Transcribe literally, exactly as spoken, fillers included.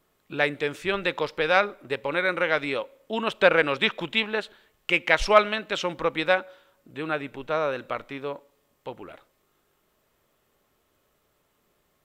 la intención de Cospedal de poner en regadío unos terrenos discutibles que casualmente son propiedad de una diputada del Partido Popular.